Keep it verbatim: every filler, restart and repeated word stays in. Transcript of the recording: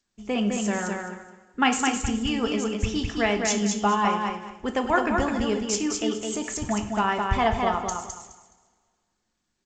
Thanks, sir. My C P U is a Peak-Red G five with a workability of two eighty-six point five petaflops.